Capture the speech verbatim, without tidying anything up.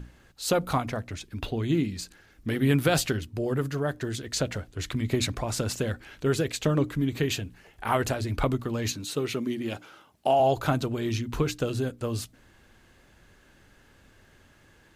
subcontractors, employees, maybe investors, board of directors, et cetera. There's communication process there. There's external communication, advertising, public relations, social media, all kinds of ways you push those those